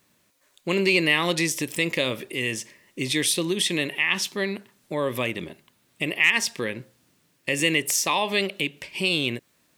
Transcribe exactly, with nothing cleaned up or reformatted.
One of the analogies to think of is, is your solution an aspirin or a vitamin? An aspirin, as in it's solving a pain